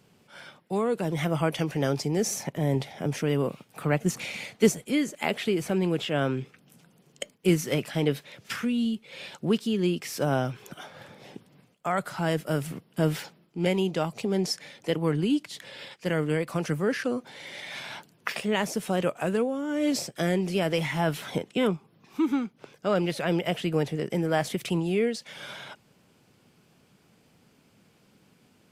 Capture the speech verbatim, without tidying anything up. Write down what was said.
org. I have a hard time pronouncing this, and I'm sure they will correct this. This is actually something which um, is a kind of pre-WikiLeaks uh, archive of of many documents that were leaked, that are very controversial, classified or otherwise, and yeah, they have, you know, oh, I'm just, I'm actually going through that in the last fifteen years.